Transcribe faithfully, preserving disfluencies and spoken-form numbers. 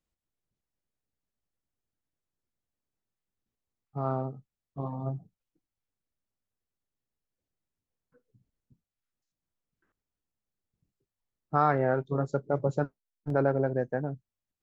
हाँ हाँ। हाँ यार, थोड़ा सबका पसंद अलग अलग रहता है ना।